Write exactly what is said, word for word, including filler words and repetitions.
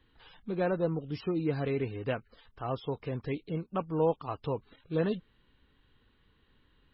magaalada Muqdisho iyo hareeraheeda taasoo keentay in dhab loo qaato lana